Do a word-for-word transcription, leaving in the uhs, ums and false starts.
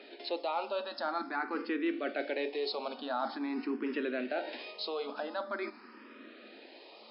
So దాంతో అయితే channel back వచ్చేది, బట్ అక్కడైతే సో మనకి ఆప్షన్ ఏం చూపించలేదంట. సో అయినప్పటికీ